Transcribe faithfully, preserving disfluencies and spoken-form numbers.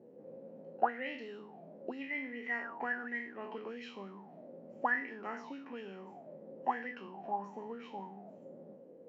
Already, even without government regulation, some industry players are looking for solutions.